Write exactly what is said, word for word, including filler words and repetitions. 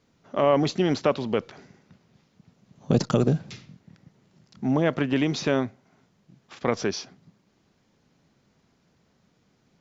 Мы снимем статус бета. Это когда? Мы определимся в процессе.